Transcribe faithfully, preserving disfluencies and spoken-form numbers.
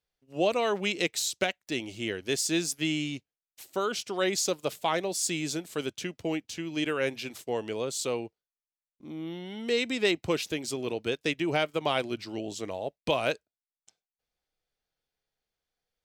what are we expecting here? This is the first race of the final season for the two point two liter engine formula, so maybe they push things a little bit. They do have the mileage rules and all, but